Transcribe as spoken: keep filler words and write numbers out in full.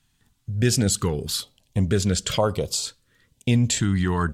business goals and business targets into your